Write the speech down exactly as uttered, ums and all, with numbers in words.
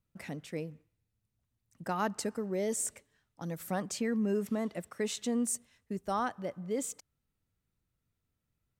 country. God took a risk on a frontier movement of Christians who thought that this